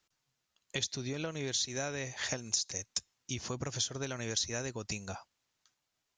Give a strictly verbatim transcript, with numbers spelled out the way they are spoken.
Estudió en la Universidad de Helmstedt y fue profesor de la Universidad de Gotinga.